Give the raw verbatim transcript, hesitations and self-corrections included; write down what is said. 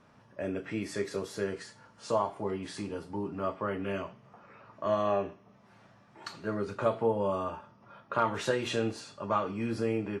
and the P six oh six software you see that's booting up right now. Um, there was a couple uh, conversations about using the